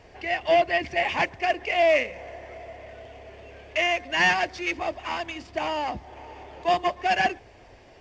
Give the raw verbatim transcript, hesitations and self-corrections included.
के ओहदे से हट करके एक नया चीफ ऑफ आर्मी स्टाफ को मुकर्रर